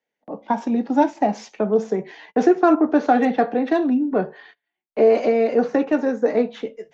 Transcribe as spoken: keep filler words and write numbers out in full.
facilita os acessos para você. Eu sempre falo para o pessoal, gente, aprende a língua. É, é, eu sei que às vezes a gente